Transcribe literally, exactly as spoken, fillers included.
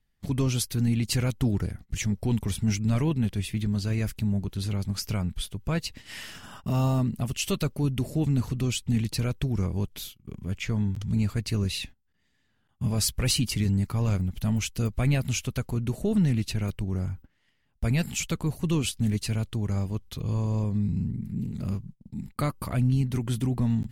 художественной литературы. Причем конкурс международный, то есть, видимо, заявки могут из разных стран поступать. А, а вот что такое духовная художественная литература? Вот о чем мне хотелось вас спросить, Ирина Николаевна, потому что понятно, что такое духовная литература, понятно, что такое художественная литература, а вот э, как они друг с другом